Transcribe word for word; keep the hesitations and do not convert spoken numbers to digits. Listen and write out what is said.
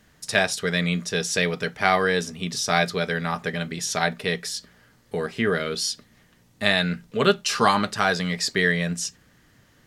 test where they need to say what their power is, and he decides whether or not they're going to be sidekicks or heroes. And what a traumatizing experience.